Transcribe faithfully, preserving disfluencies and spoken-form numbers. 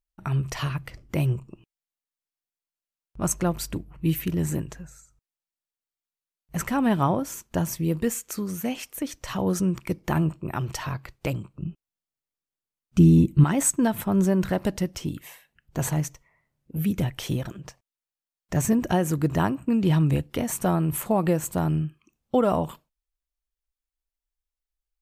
am Tag denken. Was glaubst du, wie viele sind es? Es kam heraus, dass wir bis zu sechzigtausend Gedanken am Tag denken. Die meisten davon sind repetitiv, das heißt wiederkehrend. Das sind also Gedanken, die haben wir gestern, vorgestern oder auch